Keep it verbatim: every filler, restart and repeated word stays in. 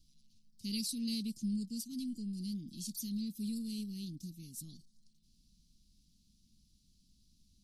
데렉 솔레비 국무부 선임 고문은 이십삼 일 브이오에이와의 인터뷰에서